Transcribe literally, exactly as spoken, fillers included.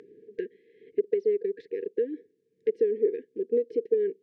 että pesee kaksi kertaa. Että se on hyvä. Mutta nyt sit vaan